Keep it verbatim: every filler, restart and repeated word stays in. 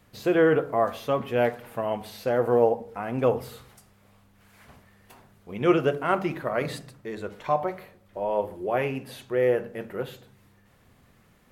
considered our subject from several angles. We noted that Antichrist is a topic of widespread interest.